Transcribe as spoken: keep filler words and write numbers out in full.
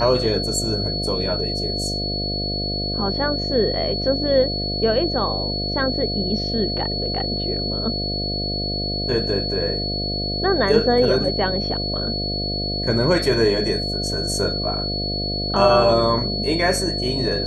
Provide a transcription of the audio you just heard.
他会觉得这是很重要的一件事。好像是哎、欸，就是有一种像是仪式感的感觉吗？对对对。那男生也会这样想吗？可能会觉得有点神圣吧。嗯，应该是因人